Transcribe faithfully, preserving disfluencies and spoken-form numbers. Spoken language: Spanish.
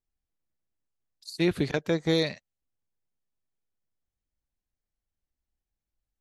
Sí, fíjate que